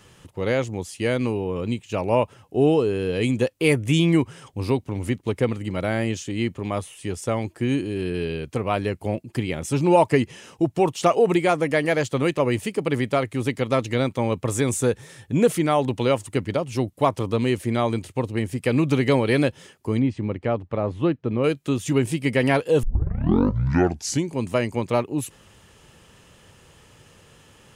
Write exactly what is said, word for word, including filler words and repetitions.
Quaresma, Oceano, Nico Jaló ou eh, ainda Edinho, um jogo promovido pela Câmara de Guimarães e por uma associação que eh, trabalha com crianças. No hóquei, o Porto está obrigado a ganhar esta noite ao Benfica para evitar que os encarnados garantam a presença na final do play-off do campeonato. Jogo quatro da meia-final entre Porto e Benfica no Dragão Arena, com início marcado para as oito da noite. Se o Benfica ganhar a melhor de cinco, onde vai encontrar o